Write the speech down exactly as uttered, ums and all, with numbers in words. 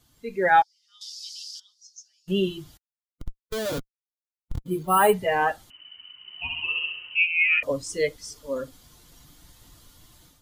figure out how many ounces I need to divide that, or six, or